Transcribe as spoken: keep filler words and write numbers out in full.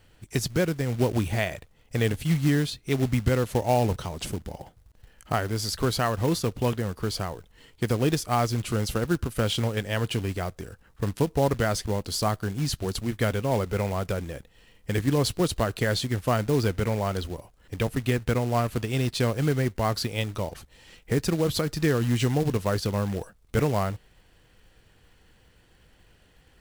It's better than what we had. And in a few years, it will be better for all of college football. Hi, this is Chris Howard, host of Plugged In with Chris Howard. Get the latest odds and trends for every professional and amateur league out there. From football to basketball to soccer and esports, we've got it all at bet online dot net. And if you love sports podcasts, you can find those at BetOnline as well. And don't forget BetOnline for the N H L, M M A, boxing, and golf. Head to the website today or use your mobile device to learn more. BetOnline.